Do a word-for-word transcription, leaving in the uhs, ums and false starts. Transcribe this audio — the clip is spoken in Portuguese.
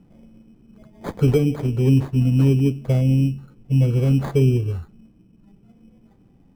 que dentro do ensino médio tem uma grande saída.